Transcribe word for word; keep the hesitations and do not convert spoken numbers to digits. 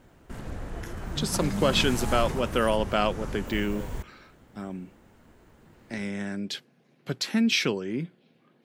Just some questions about what they're all about, what they do, um, and potentially